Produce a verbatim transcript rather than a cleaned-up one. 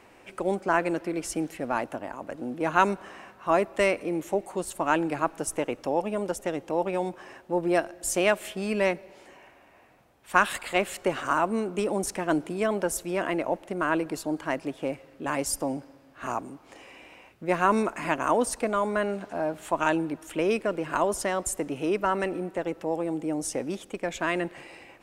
Grundlage natürlich sind für weitere Arbeiten. Wir haben heute im Fokus vor allem gehabt das Territorium, das Territorium, wo wir sehr viele Fachkräfte haben, die uns garantieren, dass wir eine optimale gesundheitliche Leistung haben. Wir haben herausgenommen, äh, vor allem die Pfleger, die Hausärzte, die Hebammen im Territorium, die uns sehr wichtig erscheinen.